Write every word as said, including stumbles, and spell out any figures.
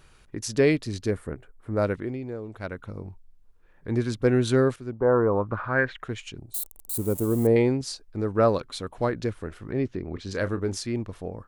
Its date is different from that of any known catacomb, and it has been reserved for the burial of the highest Christians, so that the remains and the relics are quite different from anything which has ever been seen before.